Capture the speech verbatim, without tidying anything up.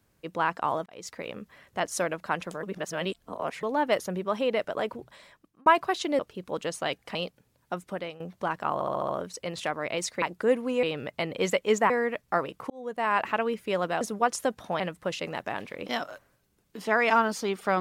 black olive ice cream. That's sort of controversial. Some people love it, some people hate it. But like, my question is, people just like kind of putting black olives in strawberry ice cream. Is that good, weird? And is that, is that weird? Are we cool with that? How do we feel about it? What's the point of pushing that boundary? Yeah, very honestly, from